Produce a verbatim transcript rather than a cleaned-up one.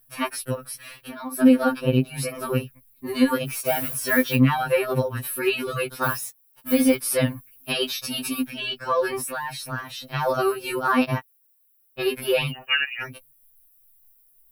Textbooks can also be located using Louis. New extended searching now available with free Louis Plus. Visit soon. H T T P colon slash slash L O U I F A P A